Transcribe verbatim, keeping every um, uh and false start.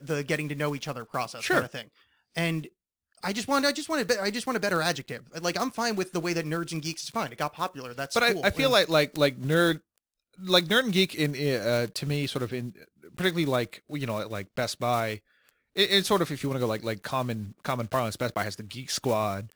the getting to know each other process sure. kind of thing. And I just want, I just want, a, I just want a better adjective. Like, I'm fine with the way that Nerds and Geeks is fine. It got popular. That's but cool. I, I feel yeah. like, like, like nerd, like nerd and geek in, uh, to me, sort of in, particularly like, you know, like Best Buy, it, it's sort of, if you want to go like, like common, common parlance, Best Buy has the Geek Squad,